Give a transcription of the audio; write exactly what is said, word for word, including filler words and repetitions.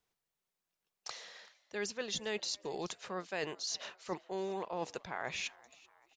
There is a village notice board for events from all of the parish.